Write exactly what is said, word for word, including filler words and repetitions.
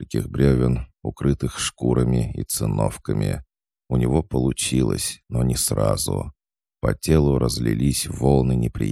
нескольких бревен, укрытых шкурами и циновками. У него получилось, но не сразу. По телу разлились волны неприятности.